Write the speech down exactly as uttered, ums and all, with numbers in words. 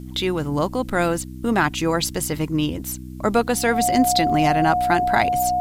you with local pros who match your specific needs. Or book a service instantly at an upfront price.